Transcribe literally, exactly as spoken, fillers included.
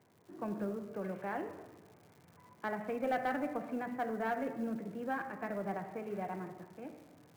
con producto local. A las seis de la tarde, cocina saludable y nutritiva a cargo de Araceli y de Ara Martacé.